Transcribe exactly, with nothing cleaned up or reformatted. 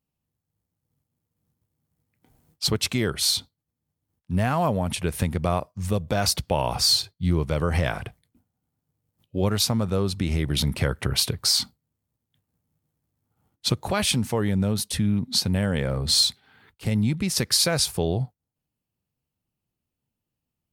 Switch gears. Now I want you to think about the best boss you have ever had. What are some of those behaviors and characteristics? So, question for you in those two scenarios: can you be successful